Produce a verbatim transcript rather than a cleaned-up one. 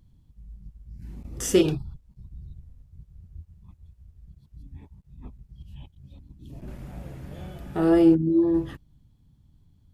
Sí, ay, no.